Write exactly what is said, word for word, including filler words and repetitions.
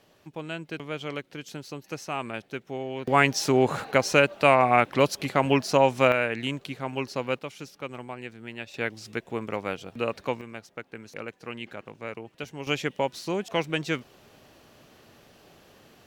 Komponenty w rowerze elektrycznym są te same, typu łańcuch, kaseta, klocki hamulcowe, linki hamulcowe, to wszystko normalnie wymienia się jak w zwykłym rowerze. Dodatkowym aspektem jest elektronika roweru. Też może się popsuć, koszt będzie